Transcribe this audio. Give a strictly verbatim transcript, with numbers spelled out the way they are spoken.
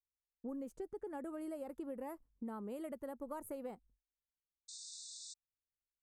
உன் இஷ்டத்துக்கு நடுவழியில இறக்கி விடுற, நான் மேலிடத்துல புகார் செய்வேன்.